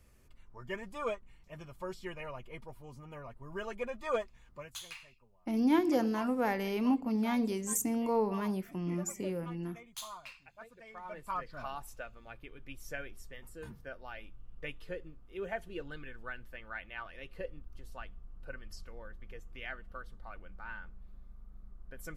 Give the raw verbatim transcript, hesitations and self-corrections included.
we're going to do it. And then the first year they were like April Fools, and then they're like, we're really going to do it, but it's going to take a while. Ennyanja Nalubale emu ku nnyanja ezisinga obumanyifu mu nsi yonna. I think the problem is the cost of them. Like, it would be so expensive that, like, they couldn't, it would have to be a limited run thing right now. Like, they couldn't just, like, put them in stores because the average person probably wouldn't buy them. But some